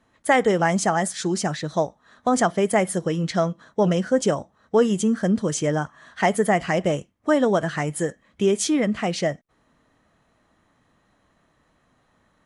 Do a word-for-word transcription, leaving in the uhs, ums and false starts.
在怼完小 S 数小时后，汪小菲再次回应称，我没喝酒，我已经很妥协了，孩子在台北，为了我的孩子，爹欺人太甚。